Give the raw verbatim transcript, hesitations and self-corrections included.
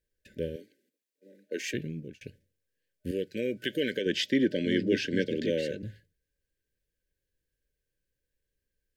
Да. Вообще больше. Вот. Ну, прикольно, когда четыре там, и больше метров, да. да.